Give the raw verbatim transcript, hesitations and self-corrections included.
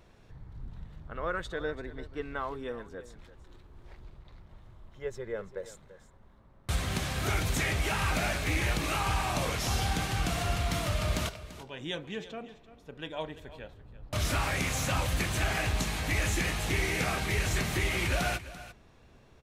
An eurer Stelle würde ich mich genau hier hinsetzen. Hier seht ihr am besten. fünfzehn Jahre Bierrausch! Wobei hier am Bierstand ist der Blick auch nicht verkehrt. Scheiß auf den Tent! Wir sind hier, wir sind viele!